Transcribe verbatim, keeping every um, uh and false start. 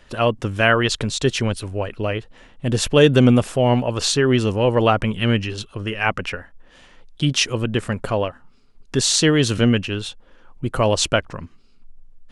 out the various constituents of white light and displayed them in the form of a series of overlapping images of the aperture, each of a different color. This series of images we call a spectrum.